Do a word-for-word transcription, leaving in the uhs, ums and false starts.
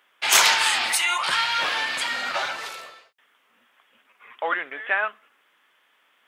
Oh, we're doing Nuketown?